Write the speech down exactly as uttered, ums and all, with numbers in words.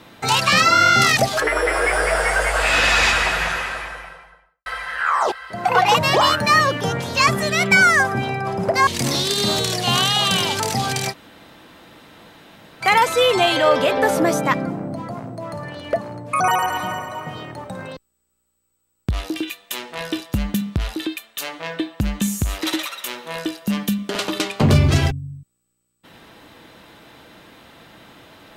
ゲットしました。